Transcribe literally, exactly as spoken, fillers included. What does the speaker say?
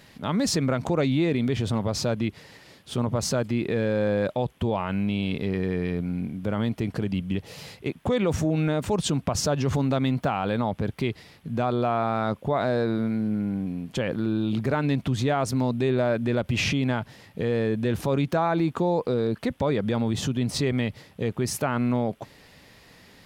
A me sembra ancora ieri, invece sono passati sono passati eh, otto anni, eh, veramente incredibile. E quello fu un, forse un passaggio fondamentale, no? Perché dalla, eh, cioè, il grande entusiasmo della, della piscina eh, del Foro Italico, eh, che poi abbiamo vissuto insieme eh, quest'anno.